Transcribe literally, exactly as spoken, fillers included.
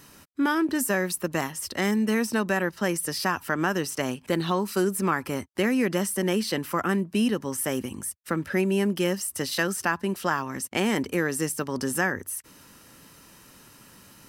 Mom deserves the best, and there's no better place to shop for Mother's Day than Whole Foods Market. They're your destination for unbeatable savings, from premium gifts to show-stopping flowers and irresistible desserts.